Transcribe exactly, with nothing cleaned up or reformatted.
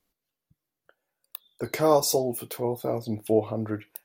The car sold for twelve thousand four hundred